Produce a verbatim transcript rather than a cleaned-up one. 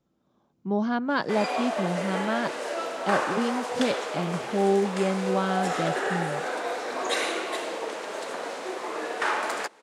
Mohamed Latiff Mohamed, Edwin Koek and Ho Yen Wah Jesmine.